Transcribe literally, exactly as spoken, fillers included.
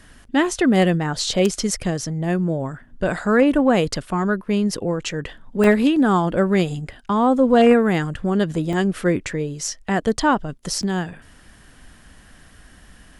Master Meadow Mouse chased his cousin no more, but hurried away to Farmer Green's orchard, where he gnawed a ring all the way around one of the young fruit trees at the top of the snow.